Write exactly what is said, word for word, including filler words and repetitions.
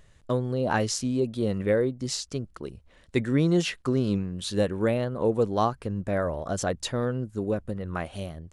Only I see again very distinctly the greenish gleams that ran over lock and barrel as I turned the weapon in my hand.